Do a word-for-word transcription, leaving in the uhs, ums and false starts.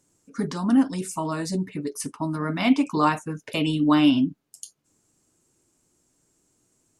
It predominantly follows and pivots upon the romantic life of Penny Wayne.